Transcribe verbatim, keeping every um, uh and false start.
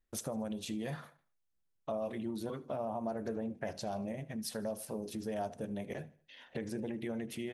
कम होनी चाहिए और यूजर हमारा डिजाइन पहचाने इंस्टेड ऑफ चीजें याद करने के। फ्लेक्सिबिलिटी होनी चाहिए,